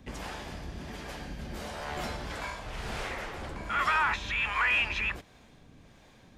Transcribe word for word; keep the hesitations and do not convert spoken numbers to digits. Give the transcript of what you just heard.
Avasti, mangy